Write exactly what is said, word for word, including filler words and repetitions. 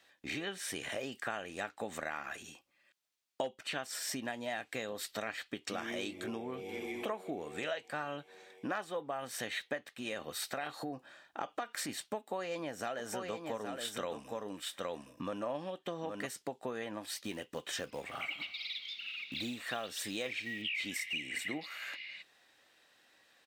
Žil si hejkal jako v ráji. Občas si na nějakého strašpitla hejknul, trochu ho vylekal, nazobal se špetky jeho strachu a pak si spokojeně zalezl spojeně do korun stromu. Do korun stromu. Mnoho toho Mno... ke spokojenosti nepotřeboval. Dýchal svěží, čistý vzduch